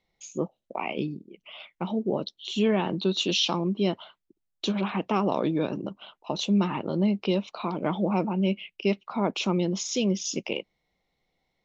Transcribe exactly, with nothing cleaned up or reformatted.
此怀疑，然后我居然就去商店，就是还大老远的跑去买了那个 gift card，然后我还把那 gift card 上面的信息给